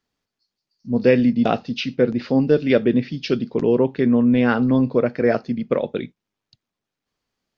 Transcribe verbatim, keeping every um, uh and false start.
Modelli didattici per diffonderli a beneficio di coloro che non ne hanno ancora creati di propri.